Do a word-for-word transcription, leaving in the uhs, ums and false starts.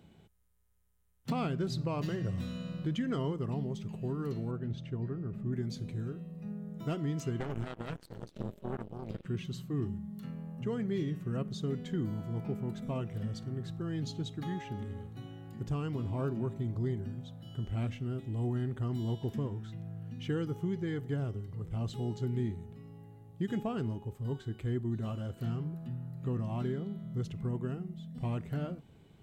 Hi, this is Bob Madoff. Did you know that almost a quarter of Oregon's children are food insecure? That means they don't have access to affordable, nutritious food. Join me for episode two of Local Folks Podcast and experience Distribution Day, the time when hard-working gleaners, compassionate, low-income local folks, share the food they have gathered with households in need. You can find Local Folks at k b o o dot f m, go to audio, list of programs, podcast,